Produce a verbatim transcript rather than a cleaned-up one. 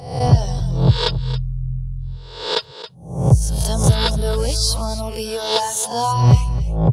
Sometimes I wonder which one will be your last lie.